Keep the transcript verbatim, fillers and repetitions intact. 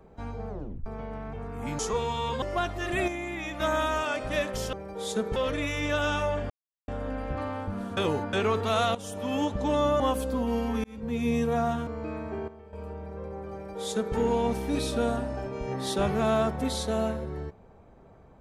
Είναι σώμα, πατρίδα και έξω σε πορεία. Ο έρωτας του κόμμα αυτού η μοίρα. Σε πόθησα, σ' αγάπησα